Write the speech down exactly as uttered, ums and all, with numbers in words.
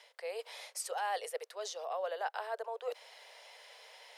اوكي السؤال اذا بتوجهوا اه ولا لا هذا موضوع